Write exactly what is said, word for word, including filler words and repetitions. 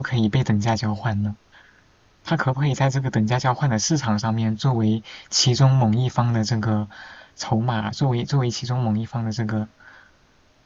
可以被等价交换呢？它可不可以在这个等价交换的市场上面作为其中某一方的这个筹码，作为作为其中某一方的这个